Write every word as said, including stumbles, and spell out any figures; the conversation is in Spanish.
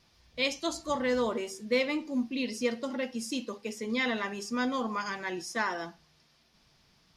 Estos corredores deben cumplir ciertos requisitos que señala la misma norma analizada.